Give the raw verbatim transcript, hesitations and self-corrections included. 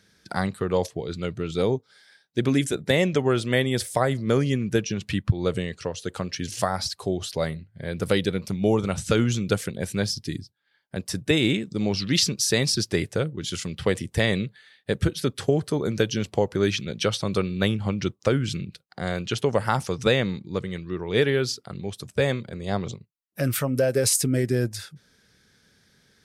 anchored off what is now Brazil. They believe that then there were as many as five million indigenous people living across the country's vast coastline, uh, divided into more than a thousand different ethnicities. And today, the most recent census data, which is from twenty ten, it puts the total indigenous population at just under nine hundred thousand, and just over half of them living in rural areas, and most of them in the Amazon. And from that estimated